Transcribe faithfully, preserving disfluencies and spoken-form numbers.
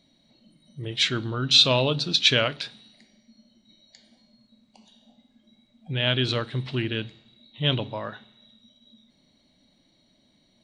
Make sure Merge Solids is checked. And that is our completed handlebar.